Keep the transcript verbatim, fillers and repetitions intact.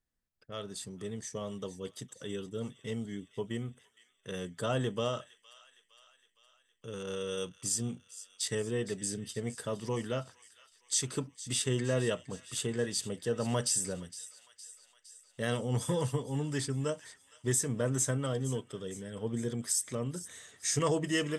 Kardeşim benim şu anda vakit ayırdığım en büyük hobim e, galiba e, bizim çevreyle, bizim kemik kadroyla çıkıp bir şeyler yapmak, bir şeyler içmek ya da maç izlemek. Yani onu, onun dışında Besim ben de seninle aynı noktadayım. Yani hobilerim kısıtlandı. Şuna hobi diyebilirim.